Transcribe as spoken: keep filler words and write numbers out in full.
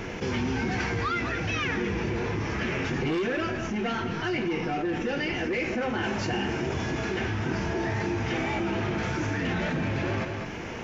E ora si va all'indietro, attenzione, retromarcia.